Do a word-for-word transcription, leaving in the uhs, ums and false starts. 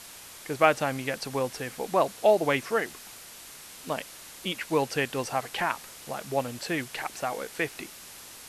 Because by the time you get to World Tier four, well, all the way through, like, each World Tier does have a cap, like one and two caps out at fifty.